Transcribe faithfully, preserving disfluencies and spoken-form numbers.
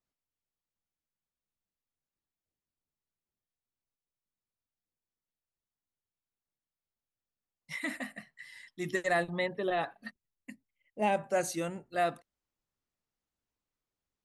Literalmente la, la adaptación, la